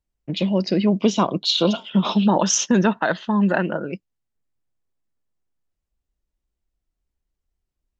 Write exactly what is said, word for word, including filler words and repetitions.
之后就又不想吃了，然后毛线就还放在那里。